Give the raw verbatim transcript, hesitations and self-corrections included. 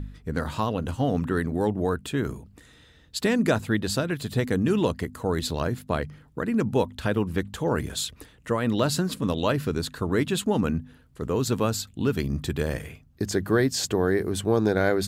in their Holland home during World War Two. Stan Guthrie decided to take a new look at Corrie's life by writing a book titled Victorious, drawing lessons from the life of this courageous woman for those of us living today. It's a great story. It was one that I was